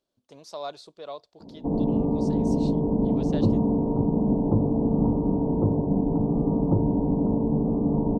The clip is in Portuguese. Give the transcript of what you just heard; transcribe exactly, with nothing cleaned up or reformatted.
tem um salário super alto porque todo mundo consegue assistir. E você acha que